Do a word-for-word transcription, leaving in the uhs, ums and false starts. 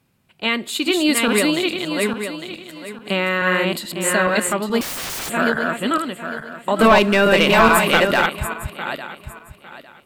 And she didn't use her real name. And so it's probably her. Although I know that it has ended up.